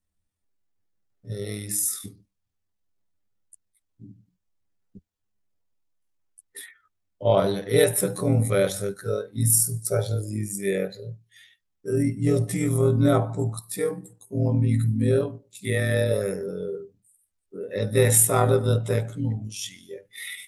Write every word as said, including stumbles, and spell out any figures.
É isso. Olha, essa conversa, que isso que estás a dizer, eh, eu tive né, há pouco tempo com um amigo meu que é, é dessa área da tecnologia.